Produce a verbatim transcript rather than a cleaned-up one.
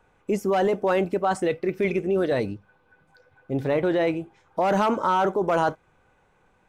इस वाले पॉइंट के पास इलेक्ट्रिक फील्ड कितनी हो जाएगी, इन्फिनाइट हो जाएगी। और हम आर को बढ़ाते